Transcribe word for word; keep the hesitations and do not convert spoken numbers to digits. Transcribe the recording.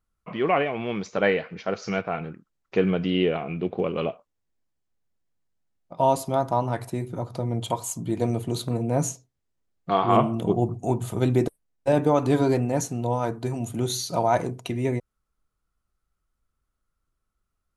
بيقولوا عليه عموما مستريح، مش عارف سمعت عن الكلمة دي عندكم ولا لا؟ اه، سمعت عنها كتير في اكتر من شخص بيلم فلوس من الناس. اها. وإن- وب- وفي البداية بيقعد يغري الناس ان هو هيديهم فلوس او عائد كبير.